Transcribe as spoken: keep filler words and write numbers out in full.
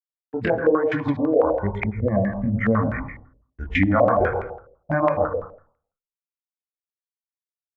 The declarations of war were performed in German. The G I Bill and other.